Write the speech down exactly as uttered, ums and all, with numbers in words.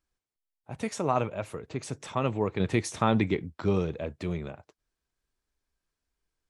That takes a lot of effort. It takes a ton of work, and it takes time to get good at doing that.